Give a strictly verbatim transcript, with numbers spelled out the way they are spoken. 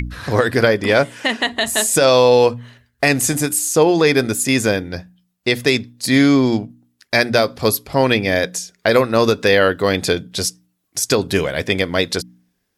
or a good idea. So, and since it's so late in the season, if they do end up postponing it, I don't know that they are going to just still do it. I think it might just